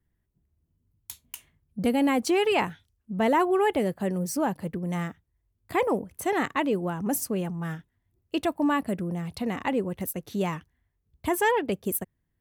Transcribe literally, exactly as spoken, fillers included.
Daga Najeriya, balaguro daga Kano zuwa Kaduna. Kano tana arewa maso yamma, ita kuma Kaduna tana arewa ta tsakiya. Tazarar da ke tsakanin